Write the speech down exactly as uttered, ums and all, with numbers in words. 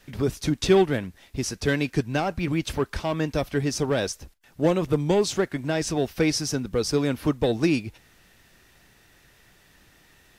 with two children. His attorney could not be reached for comment after his arrest. One of the most recognizable faces in the Brazilian Football League,